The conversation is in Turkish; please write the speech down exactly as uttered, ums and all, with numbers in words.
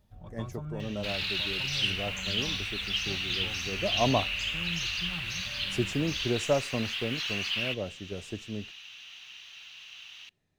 En çok da onu merak ediyoruz. Siz bakmayın bu seçim seyircilerimize de. Ama seçimin küresel sonuçlarını konuşmaya başlayacağız. Seçimin